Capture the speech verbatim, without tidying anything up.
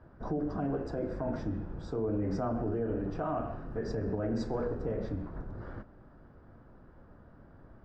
Co-pilot type function. So in the example there in the chart, it said blind spot detection.